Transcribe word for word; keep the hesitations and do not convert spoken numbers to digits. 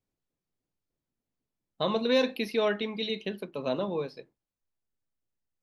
हाँ मतलब यार किसी और टीम के लिए खेल सकता था ना वो ऐसे।